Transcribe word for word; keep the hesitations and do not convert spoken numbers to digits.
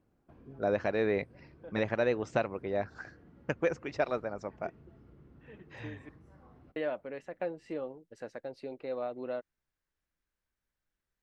La dejaré de, me dejará de gustar porque ya voy a escucharlas en la sopa. Sí, sí. Ya va, pero esa canción, o sea, esa canción que va a durar